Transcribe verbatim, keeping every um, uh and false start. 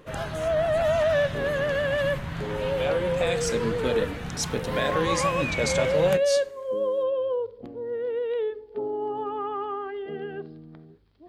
Battery packs that we put in. Let's put the batteries in and test out the lights.